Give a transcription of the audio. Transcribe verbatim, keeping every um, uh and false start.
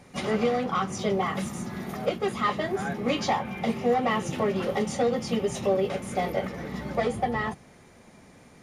revealing oxygen masks. If this happens, reach up and pull a mask toward you until the tube is fully extended. Place the mask